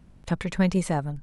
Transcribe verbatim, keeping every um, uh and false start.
Chapter twenty-seven.